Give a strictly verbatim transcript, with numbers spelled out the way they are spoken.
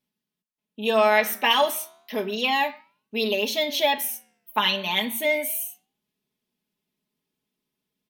your spouse, career, relationships, finances.